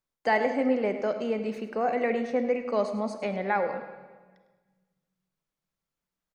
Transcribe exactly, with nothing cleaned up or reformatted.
Tales de Mileto identificó el origen del cosmos en el agua.